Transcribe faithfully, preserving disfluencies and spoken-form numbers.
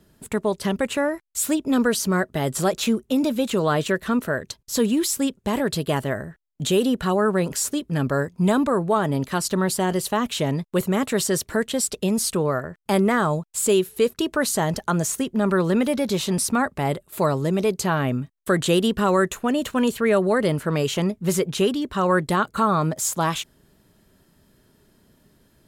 comfortable temperature? Sleep Number smart beds let you individualize your comfort so you sleep better together. J D Power ranks Sleep Number number one in customer satisfaction with mattresses purchased in-store. And now, save fifty percent on the Sleep Number limited edition smart bed for a limited time. For J D Power twenty twenty-three award information, visit j d power dot com slash